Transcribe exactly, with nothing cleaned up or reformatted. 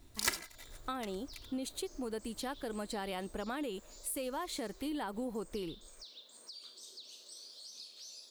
आणि निश्चित मुदतीच्या कर्मचाऱ्यांप्रमाणे सेवा शर्ती लागू होतील.